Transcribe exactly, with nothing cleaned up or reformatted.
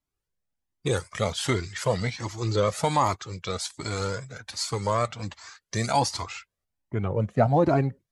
Ja, klar, schön. Ich freue mich auf unser Format und das, äh, das Format und den Austausch. Genau. Und wir haben heute ein